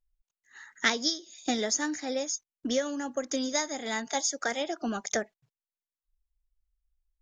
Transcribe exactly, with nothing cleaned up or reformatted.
Allí, en Los Ángeles, vio una oportunidad de relanzar su carrera como actor.